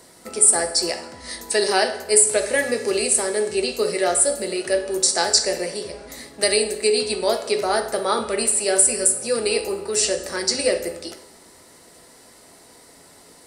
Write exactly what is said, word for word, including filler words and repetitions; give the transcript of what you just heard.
के साथ जिया। फिलहाल इस प्रकरण में पुलिस आनंद गिरी को हिरासत में लेकर पूछताछ कर रही है। नरेंद्र गिरी की मौत के बाद तमाम बड़ी सियासी हस्तियों ने उनको श्रद्धांजलि अर्पित की।